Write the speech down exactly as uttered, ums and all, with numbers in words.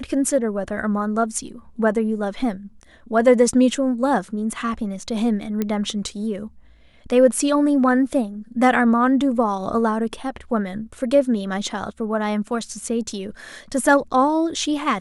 Consider whether Armand loves you, whether you love him, whether this mutual love means happiness to him and redemption to you. They would see only one thing, that Armand Duval allowed a kept woman, forgive me, my child, for what I am forced to say to you, to sell all she had